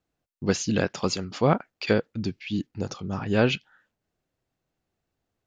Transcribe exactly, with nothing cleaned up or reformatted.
Voici la troisième fois que, depuis notre mariage